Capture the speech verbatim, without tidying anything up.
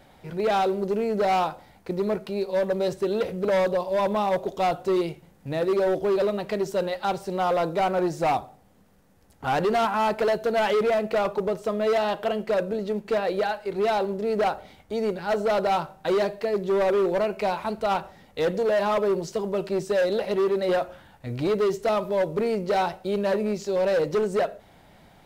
Real Madrid kadib markii oo dhameystay lix bilood oo amaah ku qaatay naadiga waqooyiga lana ka dhisan ee Arsenal Gunners. dhinaca kale tana ciyaaryahanka kubad sameeyaha qaranka Belgiumka iyo Real Madrid Eden Hazard ayaa ka jawaabay wararka xanta ee dulay haabay mustaqbalkiisa ee la xiriirinaya geeda Stamford Bridge iyo naadigiisa hore Chelsea.